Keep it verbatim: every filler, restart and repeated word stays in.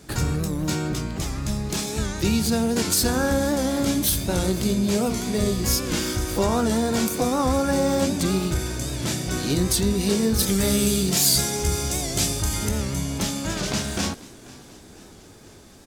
Come. These are the times, finding your place, falling and falling deep into His grace.